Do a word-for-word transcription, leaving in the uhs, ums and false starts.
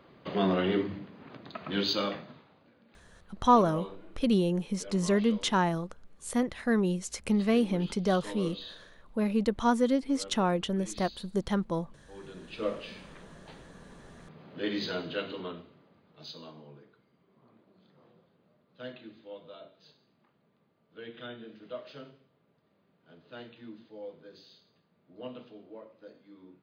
Apollo, pitying his deserted child, sent Hermes to convey him to Delphi, where he deposited his charge on the steps of the temple. Church. Ladies and gentlemen, assalamu alaikum. Thank you for that very kind introduction, and thank you for this wonderful work that you